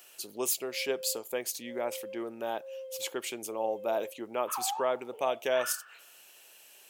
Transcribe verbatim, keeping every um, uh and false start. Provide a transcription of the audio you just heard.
of listenership. So thanks to you guys for doing that, subscriptions and all of that. If you have not subscribed to the podcast,